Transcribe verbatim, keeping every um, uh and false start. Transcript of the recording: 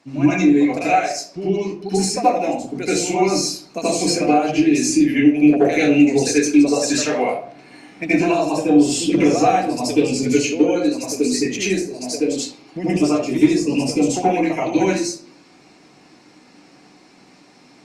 um ano e meio atrás, por, por cidadãos, por pessoas da sociedade civil, como qualquer um de vocês que nos assiste agora. Entre nós, nós temos empresários, nós temos investidores, nós temos cientistas, nós temos muitos ativistas, nós temos comunicadores.